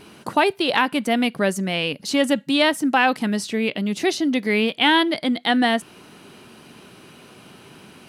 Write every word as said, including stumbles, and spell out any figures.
Quite the academic resume. She has a B S in biochemistry, a nutrition degree, and an M S.